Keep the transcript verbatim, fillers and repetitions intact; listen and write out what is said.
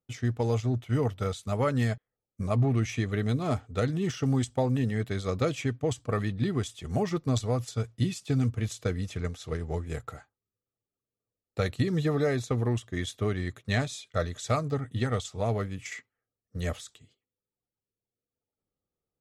еще и положил твердое основание на будущие времена. Дальнейшему исполнению этой задачи по справедливости может назваться истинным представителем своего века. Таким является в русской истории князь Александр Ярославович Невский.